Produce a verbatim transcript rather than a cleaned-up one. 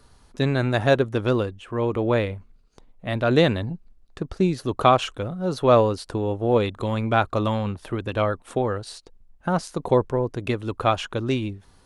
Then and the head of the village rode away, and Olenin, to please Lukashka as well as to avoid going back alone through the dark forest, asked the corporal to give Lukashka leave.